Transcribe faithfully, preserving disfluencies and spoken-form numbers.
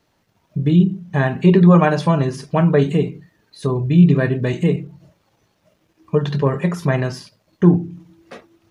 b, and a to the power minus one is one by a, so b divided by a whole to the power x minus two.